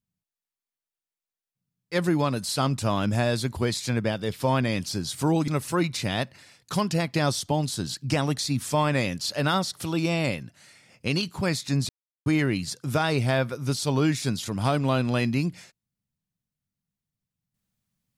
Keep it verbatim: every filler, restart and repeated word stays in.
Everyone at some time has a question about their finances. For all in a free chat, contact our sponsors, Galaxy Finance, and ask for Leanne. Any questions, queries, they have the solutions from home loan lending